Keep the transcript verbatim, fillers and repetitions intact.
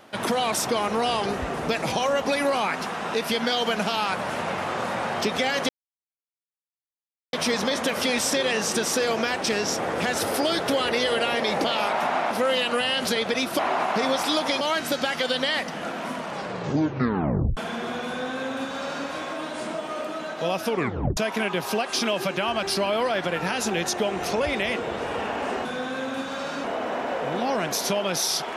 A cross gone wrong, but horribly right if you're Melbourne Heart. Gigantic has missed a few sitters to seal matches, has fluked one here at Amy Park for Ian Ramsey, but he he was looking towards the back of the net. Well, I thought it had taken a deflection off Adama Traore, but it hasn't. It's gone clean in. Lawrence Thomas